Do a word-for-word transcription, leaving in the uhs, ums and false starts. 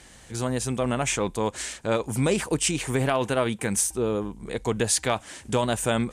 Takzvaně jsem tam nenašel to. V mých očích vyhrál teda Weeknd jako deska Dawn F M.